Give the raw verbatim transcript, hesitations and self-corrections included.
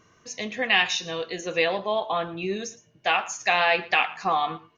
International is available on news dot sky dot com.